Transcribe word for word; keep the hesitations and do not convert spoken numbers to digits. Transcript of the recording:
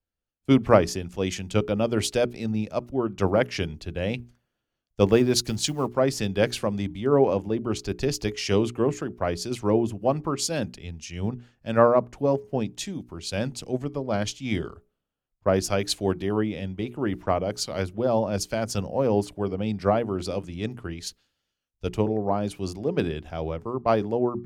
Food price inflation took another step in the upward direction today. The latest consumer price index from the Bureau of Labor Statistics shows grocery prices rose one percent in June and are up twelve point two percent over the last year. Price hikes for dairy and bakery products, as well as fats and oils, were the main drivers of the increase. The total rise was limited, however, by lower